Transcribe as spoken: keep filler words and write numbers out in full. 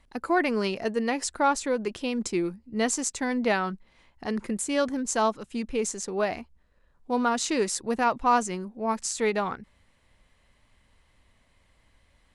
Accordingly, at the next crossroad they came to, Nessus turned down and concealed himself a few paces away, while Malchus, without pausing, walked straight on.